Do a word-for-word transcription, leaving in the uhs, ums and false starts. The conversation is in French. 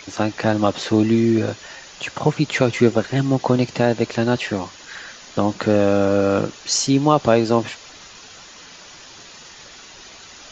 dans un calme absolu. euh, Tu profites, tu vois, tu es vraiment connecté avec la nature. Donc, euh, si moi, par exemple,